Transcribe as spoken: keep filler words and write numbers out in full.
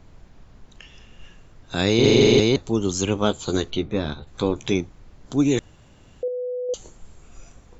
А я буду взрываться на тебя, то ты будешь